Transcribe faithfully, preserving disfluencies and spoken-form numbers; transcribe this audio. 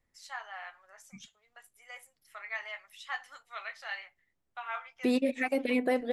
مش على مدرسة المشاغبين، بس دي لازم تتفرجي عليها، مفيش حد ما اتفرجش عليها، فحاولي كده في تفتكري. حاجة تانية طيب